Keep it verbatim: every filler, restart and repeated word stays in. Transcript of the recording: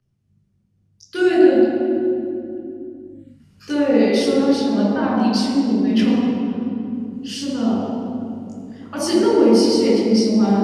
对对对。对，说的是什么大地之母那种。是的。而且那我其实也挺喜欢